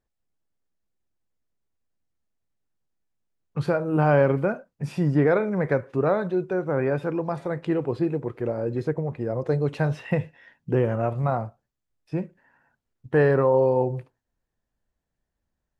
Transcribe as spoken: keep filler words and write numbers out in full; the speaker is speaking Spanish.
O sea, la verdad, si llegaran y me capturaran, yo trataría de ser lo más tranquilo posible, porque la verdad yo sé como que ya no tengo chance de ganar nada, ¿sí? Pero